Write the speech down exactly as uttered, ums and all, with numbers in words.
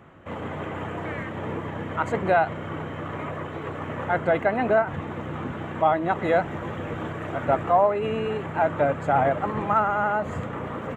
Asik nggak? Ada ikannya nggak? Banyak ya. Ada koi, ada cair emas,